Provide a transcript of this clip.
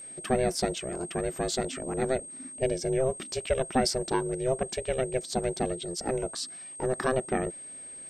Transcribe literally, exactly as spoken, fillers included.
the twentieth century or the twenty-first century, whenever it is in your particular place and time with your particular gifts of intelligence and looks and the kind of parent